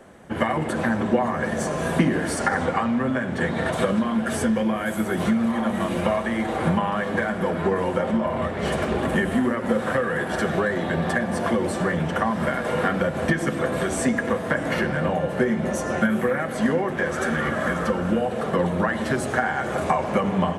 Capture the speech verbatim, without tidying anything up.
Devout and wise, fierce and unrelenting, the monk symbolizes a union among body, mind, and the world at large. If you have the courage to brave intense close-range combat and the discipline to seek perfection in all things, then perhaps your destiny is to walk the righteous path of the monk.